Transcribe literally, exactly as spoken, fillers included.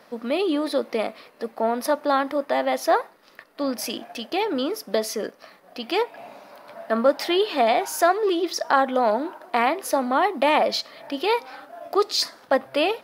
रूप में यूज़ होते हैं। तो कौन सा प्लांट होता है वैसा? तुलसी, ठीक है, मीन्स बेसिल, ठीक है। नंबर थ्री है some leaves are long and some are dash, ठीक है, कुछ पत्ते